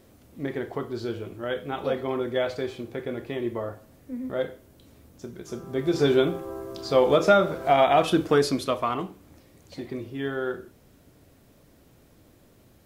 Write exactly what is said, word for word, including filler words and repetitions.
making a quick decision, right? Not like going to the gas station picking a candy bar, mm-hmm. right? It's a, it's a big decision. So let's have, uh, I'll actually play some stuff on them so you can hear